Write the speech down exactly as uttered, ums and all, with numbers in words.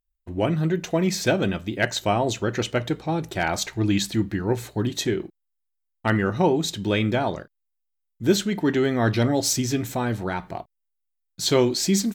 one hundred twenty-seven of the X-Files Retrospective Podcast released through Bureau forty-two. I'm your host, Blaine Dowler. This week we're doing our general Season five wrap-up. So, Season